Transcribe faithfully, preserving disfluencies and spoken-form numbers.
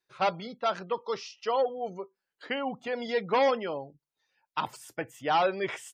habitach do kościołów chyłkiem je gonią, a w specjalnych